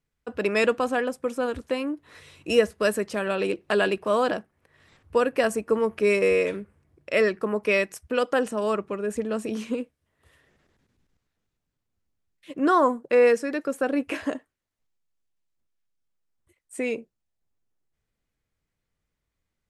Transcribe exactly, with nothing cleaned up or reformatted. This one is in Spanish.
primero pasarlas por sartén y después echarlo a, li- a la licuadora, porque así como que el, como que explota el sabor, por decirlo así. No, eh, soy de Costa Rica, sí.